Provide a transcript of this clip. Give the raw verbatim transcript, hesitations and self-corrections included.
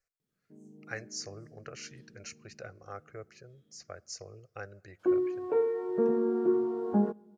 Ein Zoll Unterschied entspricht einem A-Körbchen, zwei Zoll einem B-Körbchen.